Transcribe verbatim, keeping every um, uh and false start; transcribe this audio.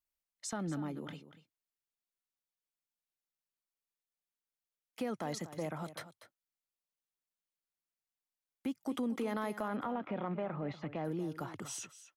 Sanna Majuri. Keltaiset verhot. Pikkutuntien aikaan alakerran verhoissa käy liikahdus.